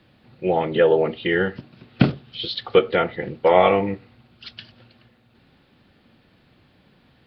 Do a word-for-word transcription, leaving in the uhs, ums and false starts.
long yellow one here. It's just a clip down here in the bottom.